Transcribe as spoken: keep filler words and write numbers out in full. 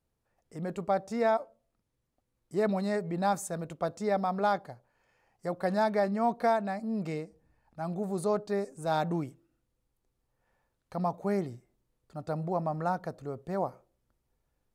imetupatia ye mwenyewe binafsi, ametupatia mamlaka ya kukanyaga nyoka na nge na nguvu zote za adui. Kama kweli tunatambua mamlaka tuliyopewa,